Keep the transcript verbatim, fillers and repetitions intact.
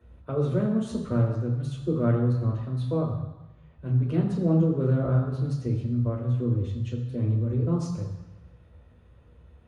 I was very much surprised that mister Bugatti was not Ham's father, and began to wonder whether I was mistaken about his relationship to anybody else there.